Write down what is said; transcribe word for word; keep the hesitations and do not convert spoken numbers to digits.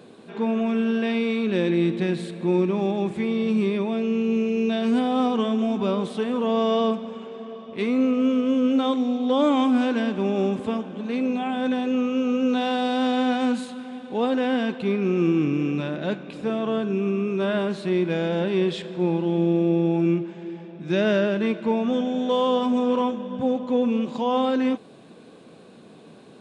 الليل لتسكنوا فيه والنهار مبصرا إن الله لذو فضل على الناس ولكن أكثر الناس لا يشكرون ذلكم الله ربكم خالق